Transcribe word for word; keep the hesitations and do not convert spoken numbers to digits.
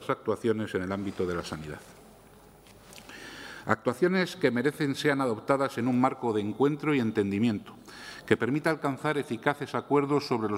actuaciones en el ámbito de la sanidad. Actuaciones que merecen sean adoptadas en un marco de encuentro y entendimiento, que permita alcanzar eficaces acuerdos sobre los